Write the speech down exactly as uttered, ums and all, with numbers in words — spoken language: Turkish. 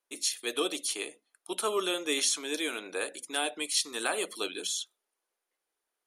ve Dodik'i bu tavırlarını değiştirmeleri yönünde ikna etmek için neler yapılabilir?